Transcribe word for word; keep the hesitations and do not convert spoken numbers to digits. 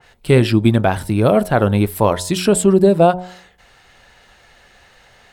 که ژوبین بختیار ترانه فارسیش را سروده و